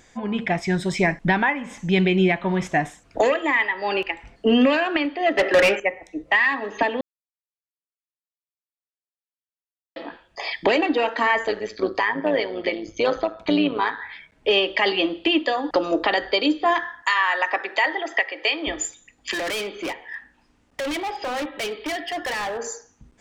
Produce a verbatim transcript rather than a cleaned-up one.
Comunicación Social. Damaris, bienvenida, ¿cómo estás? Hola, Ana Mónica. Nuevamente desde Florencia, capital, un saludo. Bueno, yo acá estoy disfrutando de un delicioso clima eh, calientito, como caracteriza a la capital de los caqueteños, Florencia. Tenemos hoy veintiocho grados